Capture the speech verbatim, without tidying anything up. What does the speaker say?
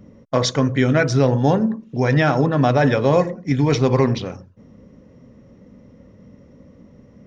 Als Campionats del món guanyà una medalla d'or i dues de bronze.